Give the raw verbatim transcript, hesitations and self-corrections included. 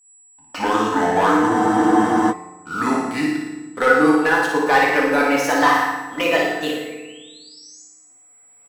लोकगीत र लोकनाचको कार्यक्रम गर्ने सल्लाह मृगल के